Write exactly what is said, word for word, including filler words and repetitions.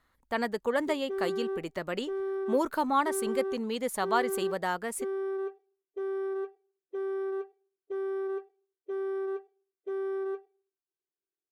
தனது குழந்தையைக் கையில் பிடித்தபடி மூர்க்கமான சிங்கத்தின் மீது சவாரி செய்வதாக சித்தரிக்கிறார்.